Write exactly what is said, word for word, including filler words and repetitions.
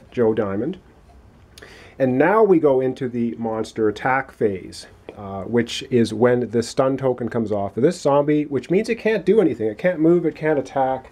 Joe Diamond. And now we go into the monster attack phase, uh, which is when the stun token comes off of this zombie, which means it can't do anything. It can't move, it can't attack.